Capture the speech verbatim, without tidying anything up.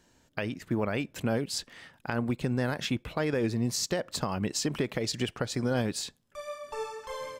eighth, we want eighth notes, and we can then actually play those, and in step time it's simply a case of just pressing the notes.